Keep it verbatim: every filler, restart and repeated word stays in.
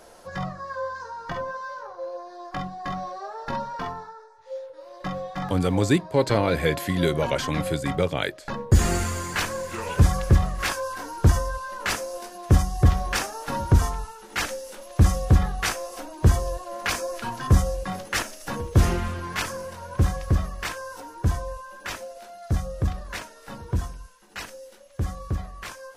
Unser Musikportal hält viele Überraschungen für Sie bereit.